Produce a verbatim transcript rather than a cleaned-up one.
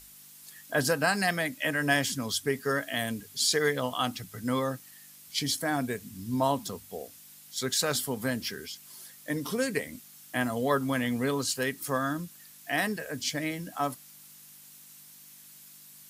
As a dynamic international speaker and serial entrepreneur, she's founded multiple successful ventures, including an award-winning real estate firm and a chain of